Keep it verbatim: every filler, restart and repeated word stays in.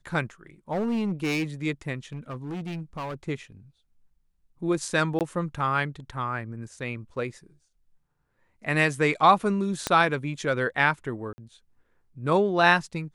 country only engage the attention of leading politicians, who assemble from time to time in the same places. And as they often lose sight of each other afterwards, no lasting